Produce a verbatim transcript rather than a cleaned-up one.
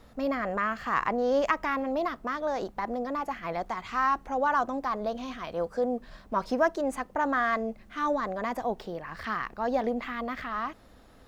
ไม่นานมากค่ะอันนี้อาการมันไม่หนักมากเลยอีกแป๊บนึงก็น่าจะหายแล้วแต่ถ้าเพราะว่าเราต้องการเร่งให้หายเร็วขึ้นหมอคิดว่ากินสักประมาณห้าวันก็น่าจะโอเคแล้วค่ะก็อย่าลืมทานนะคะ